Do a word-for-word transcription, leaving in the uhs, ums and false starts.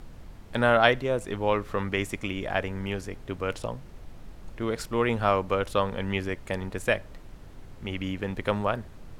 And our ideas evolved from basically adding music to birdsong, to exploring how birdsong and music can intersect, maybe even become one.